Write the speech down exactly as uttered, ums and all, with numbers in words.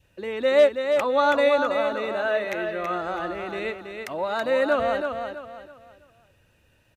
Lele,